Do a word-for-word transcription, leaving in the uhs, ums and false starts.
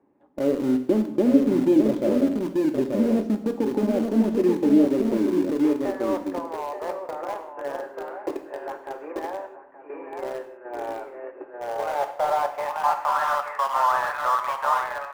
Eh, ¿Dónde te encuentras ahora? Explícanos un poco cómo, cómo es el interior del colegio. Tenemos como dos salas, la cabina y el, una sala que es más o menos como el dormitorio.